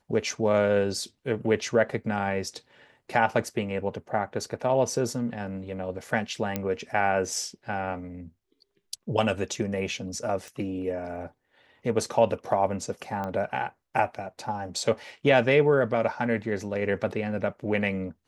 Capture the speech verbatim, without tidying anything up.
which was which recognized Catholics being able to practice Catholicism and, you know, the French language as um, one of the two nations of the, uh, it was called the Province of Canada at, at that time. So yeah, they were about one hundred years later, but they ended up winning